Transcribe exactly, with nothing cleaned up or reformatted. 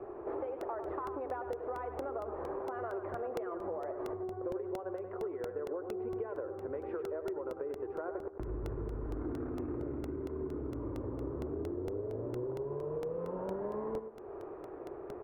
States are talking about this ride. Some of them plan on coming down for it. Authorities want to make clear they're working together to make sure everyone obeys the traffic.